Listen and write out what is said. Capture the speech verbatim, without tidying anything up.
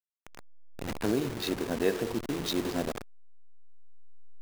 Anyway, J P Nadeta, écoutez, J P Nadeta.